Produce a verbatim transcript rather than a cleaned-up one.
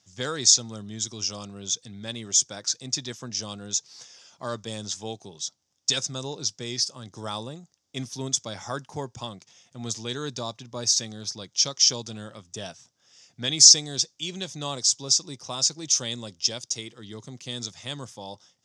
very similar musical genres in many respects into different genres are a band's vocals. Death metal is based on growling, influenced by hardcore punk, and was later adopted by singers like Chuck Schuldiner of Death. Many singers, even if not explicitly classically trained like Jeff Tate or Joachim Cans of Hammerfall,